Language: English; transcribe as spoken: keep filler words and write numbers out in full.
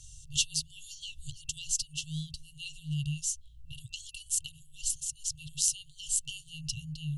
which was more elaborately dressed and jeweled than the other ladies, made her elegance and her restlessness made her seem less alien to Undine.